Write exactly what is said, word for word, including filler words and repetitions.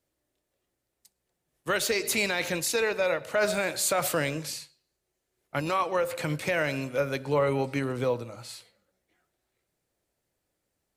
Verse eighteen, I consider that our present sufferings are not worth comparing that the glory will be revealed in us.